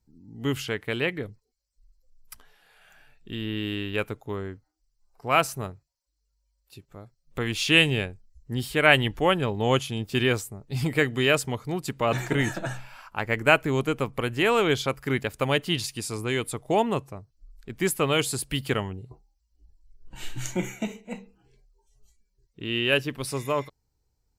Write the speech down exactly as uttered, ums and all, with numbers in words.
бывшая коллега. И я такой, классно, типа, оповещение, ни хера не понял, но очень интересно. И как бы я смахнул, типа, открыть. А когда ты вот это проделываешь, открыть, автоматически создается комната, и ты становишься спикером в ней. И я, типа, создал